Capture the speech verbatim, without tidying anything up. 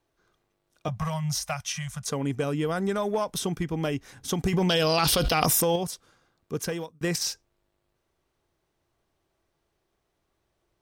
a bronze statue for Tony Bellew. And you know what? Some people may some people may laugh at that thought, but I'll tell you what, this